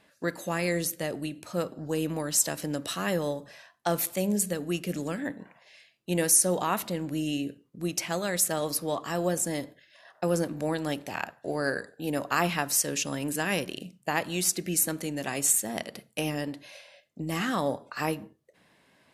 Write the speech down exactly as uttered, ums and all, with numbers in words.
requires that we put way more stuff in the pile of things that we could learn. You know, so often we we tell ourselves, well, I wasn't I wasn't born like that, or, you know, I have social anxiety. That used to be something that I said. And now I